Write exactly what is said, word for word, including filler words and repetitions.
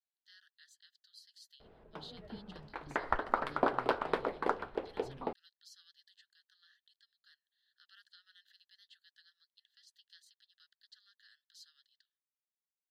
S F dua enam nol Oshita jatuh ke samudra. Jenazah dua pilot pesawat itu juga telah ditemukan. Aparat keamanan Filipina juga tengah menginvestigasi penyebab kecelakaan pesawat itu.